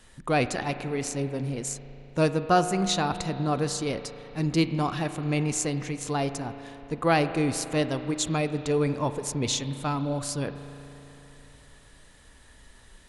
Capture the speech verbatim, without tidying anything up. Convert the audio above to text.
greater accuracy than his, though the buzzing shaft had not as yet, and did not have for many centuries later, the grey goose feather which made the doing of its mission far more certain.